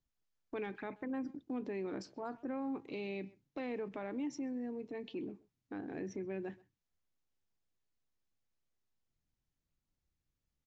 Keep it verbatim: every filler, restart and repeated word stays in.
Bueno, acá apenas, como te digo, las cuatro, eh, pero para mí ha sido un día muy tranquilo, a decir verdad.